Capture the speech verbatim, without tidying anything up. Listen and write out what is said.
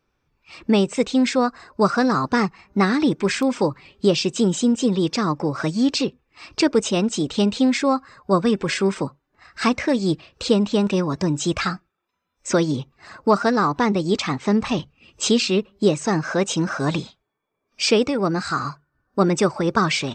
每次听说我和老伴哪里不舒服，也是尽心尽力照顾和医治。这不前几天听说我胃不舒服，还特意天天给我炖鸡汤。所以我和老伴的遗产分配其实也算合情合理，谁对我们好，我们就回报谁。